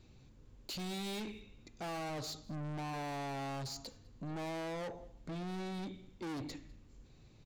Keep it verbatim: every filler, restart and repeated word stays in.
Tears must not be it.